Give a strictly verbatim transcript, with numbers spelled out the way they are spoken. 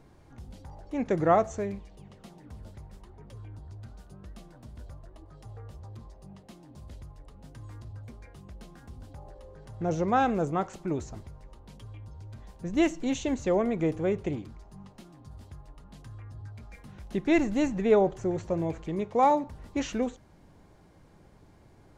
интеграцией, нажимаем на знак с плюсом. Здесь ищем Xiaomi Gateway три. Теперь здесь две опции установки: Mi Cloud и шлюз.